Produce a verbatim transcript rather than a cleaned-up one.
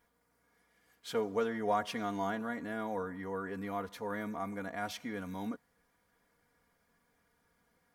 So whether you're watching online right now or you're in the auditorium, I'm going to ask you in a moment